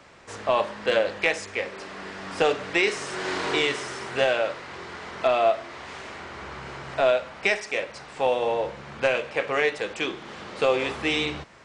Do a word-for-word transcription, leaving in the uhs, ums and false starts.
of the gasket. So this is the uh, uh, gasket for the carburetor too. So you see